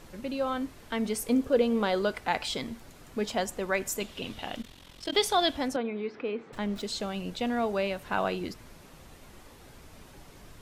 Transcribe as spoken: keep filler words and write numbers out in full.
video on. I'm just inputting my look action, which has the right stick gamepad. So this all depends on your use case. I'm just showing a general way of how I use it.